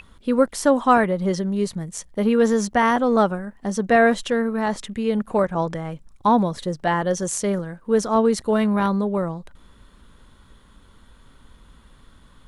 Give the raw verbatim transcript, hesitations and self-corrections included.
He worked so hard at his amusements that he was as bad a lover as a barrister who has to be in court all day, almost as bad as a sailor who is always going round the world.